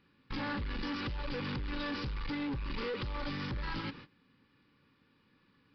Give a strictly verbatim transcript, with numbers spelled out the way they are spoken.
We're gonna